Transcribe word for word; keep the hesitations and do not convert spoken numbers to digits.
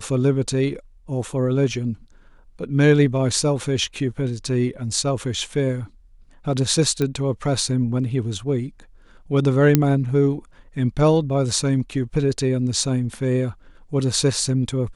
for liberty or for religion, but merely by selfish cupidity and selfish fear, had assisted to oppress him when he was weak, were the very men who, impelled by the same cupidity and the same fear, would assist him to